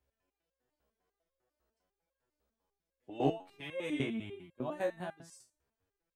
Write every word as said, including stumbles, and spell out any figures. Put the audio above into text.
Okay, go ahead and have a